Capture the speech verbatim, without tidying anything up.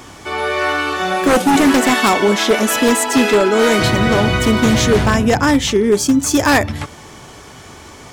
各位听众大家好，我是 S B S 记者罗润陈龙，今天是八月二十日星期二。